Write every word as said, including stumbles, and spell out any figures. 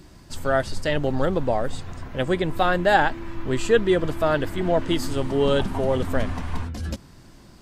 for our sustainable marimba bars, and if we can find that, we should be able to find a few more pieces of wood for the frame.